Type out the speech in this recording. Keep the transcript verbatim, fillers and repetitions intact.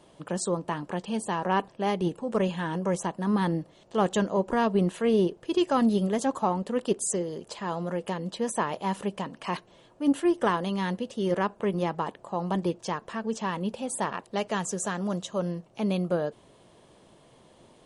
กระทรวงต่างประเทศสหรัฐและอดีตผู้บริหารบริษัทน้ำมันตลอดจนโอปราห์วินฟรีพิธีกรหญิงและเจ้าของธุรกิจสื่อชาวอเมริกันเชื้อสายแอฟริกันค่ะวินฟรีกล่าวในงานพิธีรับปริญญาบัตรของบัณฑิตจากภาควิชานิเทศศาสตร์และการสื่อสารมวลชนแอนเนนเบิร์ก